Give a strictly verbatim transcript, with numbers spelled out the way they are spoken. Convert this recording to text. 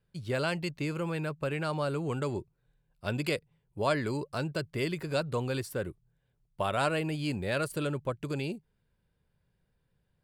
ఎలాంటి తీవ్రమైన పరిణామాలు ఉండవు, అందుకే వాళ్ళు అంత తేలికగా దొంగిలిస్తారు. పరారైన ఈ నేరస్థులను పట్టుకుని